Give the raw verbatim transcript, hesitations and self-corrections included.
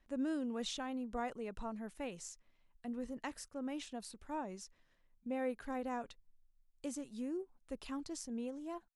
The moon was shining brightly upon her face, and with an exclamation of surprise, Mary cried out, "Is it you, the Countess Amelia?"